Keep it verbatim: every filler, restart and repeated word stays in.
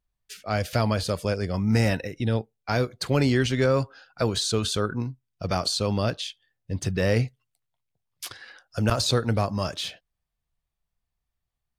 I found myself lately going, man, you know, I, twenty years ago, I was so certain about so much. And today I'm not certain about much.